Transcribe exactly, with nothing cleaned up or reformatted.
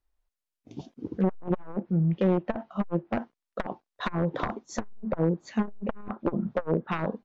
我又唔記得去北角炮台山道參加緩步跑